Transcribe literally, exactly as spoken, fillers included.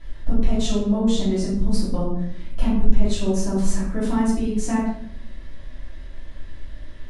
Perpetual motion is impossible. Can perpetual self-sacrifice be exact?